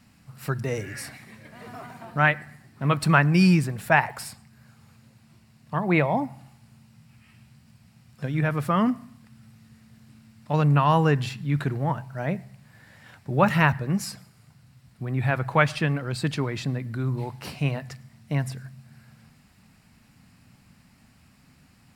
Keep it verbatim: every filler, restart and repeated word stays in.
for days, right? I'm up to my knees in facts. Aren't we all? Don't you have a phone? All the knowledge you could want, right? But what happens when you have a question or a situation that Google can't answer?